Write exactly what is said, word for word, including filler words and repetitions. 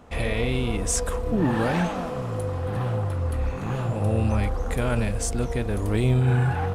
Hey, it's cool, right? Oh my goodness, look at the rim.